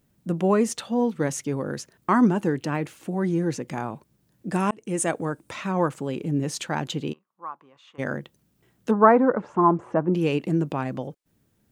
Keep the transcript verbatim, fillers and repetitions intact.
The boys told rescuers, "Our mother died four years ago." God is at work powerfully in this tragedy, Rabia shared. The writer of Psalm seventy-eight in the Bible